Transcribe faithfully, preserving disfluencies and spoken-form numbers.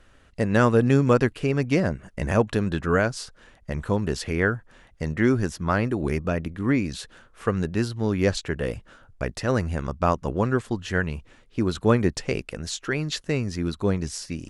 And now the new mother came again, and helped him to dress, and combed his hair, and drew his mind away by degrees from the dismal yesterday, by telling him about the wonderful journey he was going to take and the strange things he was going to see.